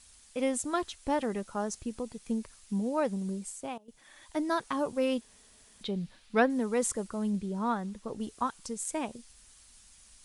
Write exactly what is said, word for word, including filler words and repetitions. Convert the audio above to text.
It is much better to cause people to think more than we say, and not outrage and run the risk of going beyond what we ought to say.